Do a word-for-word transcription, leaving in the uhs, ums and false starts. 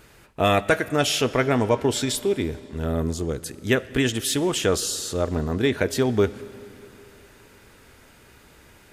А, так как наша программа «Вопросы истории» а, называется, я прежде всего сейчас, Армен, Андрей, хотел бы